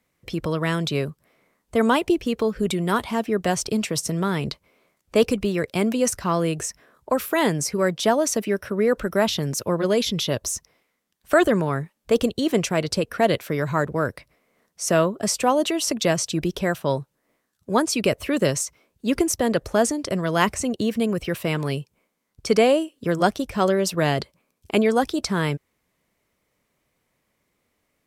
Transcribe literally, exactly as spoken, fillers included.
People around you. There might be people who do not have your best interests in mind. They could be your envious colleagues or friends who are jealous of your career progressions or relationships. Furthermore, they can even try to take credit for your hard work. So, astrologers suggest you be careful. Once you get through this, you can spend a pleasant and relaxing evening with your family. Today, your lucky color is red, and your lucky time